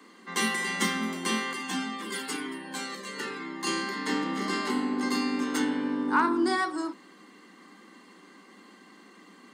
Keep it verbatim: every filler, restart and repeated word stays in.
I've never